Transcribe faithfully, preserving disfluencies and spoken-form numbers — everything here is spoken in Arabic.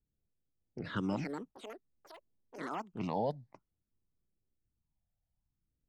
الحمام. الحمام. الأوض. الأوض.